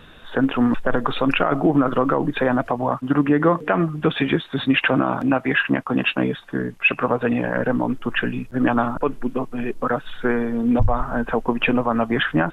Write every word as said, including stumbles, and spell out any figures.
Centrum Starego Sącza, a główna droga, ulica Jana Pawła drugiego. Tam dosyć jest zniszczona nawierzchnia. Konieczne jest przeprowadzenie remontu, czyli wymiana podbudowy oraz nowa, całkowicie nowa nawierzchnia.